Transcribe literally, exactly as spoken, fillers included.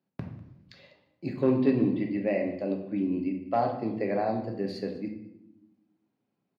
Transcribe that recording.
I contenuti diventano quindi parte integrante del servizio